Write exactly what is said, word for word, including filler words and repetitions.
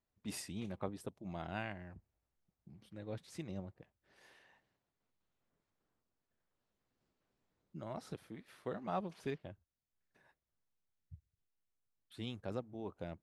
Piscina, com a vista pro mar. Uns negócios de cinema, cara. Nossa, fui formava pra você, cara. Sim, casa boa, cara.